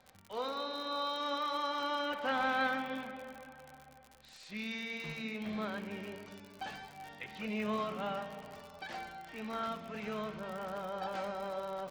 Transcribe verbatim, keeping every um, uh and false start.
Όταν σημάνει εκείνη η ώρα τη μαύρη ώρα